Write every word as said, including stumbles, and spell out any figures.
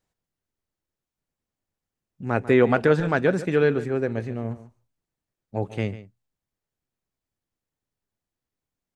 Mateo. Mateo es el mayor, es que yo de los hijos de Messi no. Ok.